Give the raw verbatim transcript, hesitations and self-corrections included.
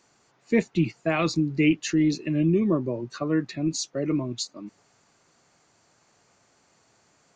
Fifty thousand date trees and innumerable colored tents spread amongst them.